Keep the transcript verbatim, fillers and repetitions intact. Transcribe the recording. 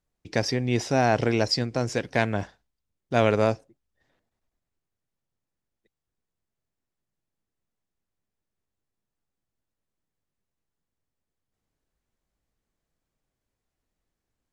comunicación y esa relación tan cercana, la verdad.